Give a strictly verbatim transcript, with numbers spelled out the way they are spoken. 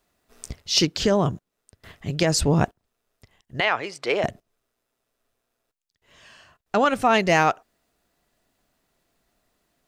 She'd kill him. And guess what? Now he's dead. I want to find out